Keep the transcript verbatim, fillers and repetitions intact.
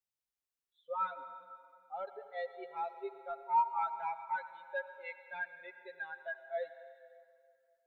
स्वांग अर्ध-ऐतिहासिक कथा आ गाथा गीतक एकटा नृत्य नाटक अछि।